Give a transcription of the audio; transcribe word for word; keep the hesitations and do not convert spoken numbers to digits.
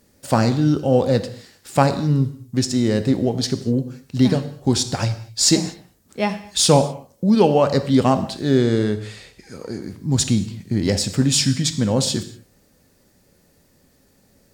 fejlede, og at fejlen, hvis det er det ord, vi skal bruge, ligger ja. hos dig selv. Ja. Ja. Så udover at blive ramt, øh, øh, måske, øh, ja selvfølgelig psykisk, men også